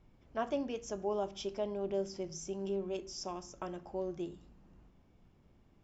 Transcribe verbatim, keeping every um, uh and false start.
Nothing beats a bowl of Chicken Noodles with Zingy Red Sauce on a cold day